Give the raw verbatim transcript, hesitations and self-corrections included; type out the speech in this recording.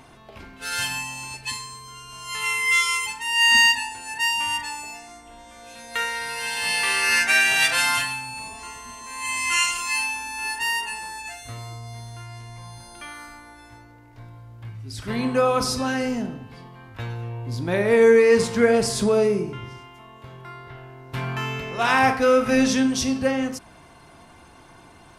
The screen door slams as Mary's dress sways. Like a vision she dances.